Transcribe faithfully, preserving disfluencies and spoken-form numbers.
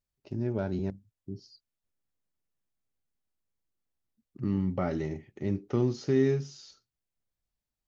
Tiene variantes. Mm, vale, entonces,